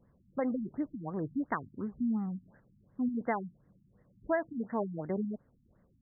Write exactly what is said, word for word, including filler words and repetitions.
มันไปอยู่ที่สองหรือที่สามอืมมันจะช่วยคอนโทรลได้ไหม